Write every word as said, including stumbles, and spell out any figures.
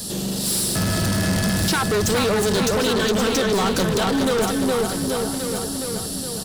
Chopper three over the twenty-nine hundred block of Dunno.